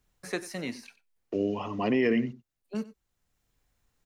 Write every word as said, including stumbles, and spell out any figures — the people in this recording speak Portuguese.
Sexteto Sinistro. Porra, maneiro, hein?